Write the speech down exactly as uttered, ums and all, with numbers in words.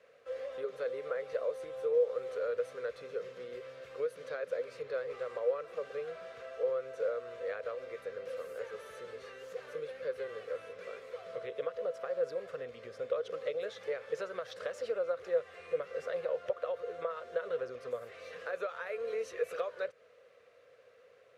wie unser Leben eigentlich aussieht so und äh, dass wir natürlich irgendwie größtenteils eigentlich hinter, hinter Mauern verbringen und ähm, ja, darum geht es in dem Song. Also es ist ziemlich, ziemlich persönlich auf jeden Fall. Okay, ihr macht immer zwei Versionen von den Videos, in Deutsch und Englisch. Ja. Ist das immer stressig oder sagt ihr, ihr macht es eigentlich auch, bockt auch mal eine andere Version zu machen? Also eigentlich, es raubt natürlich